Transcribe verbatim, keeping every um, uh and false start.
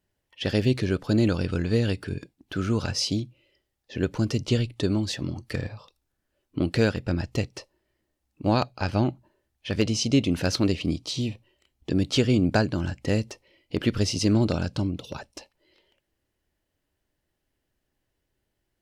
J'ai rêvé que je prenais le revolver et que, toujours assis, je le pointais directement sur mon cœur. Mon cœur et pas ma tête. Moi, avant, j'avais décidé d'une façon définitive de me tirer une balle dans la tête, et plus précisément dans la tempe droite.